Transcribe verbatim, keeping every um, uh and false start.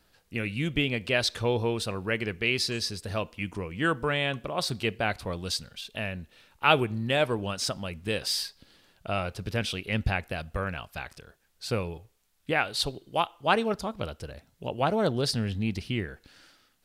You know, you being a guest co-host on a regular basis is to help you grow your brand, but also get back to our listeners. And I would never want something like this uh, to potentially impact that burnout factor. So, yeah. So why why do you want to talk about that today? Why do our listeners need to hear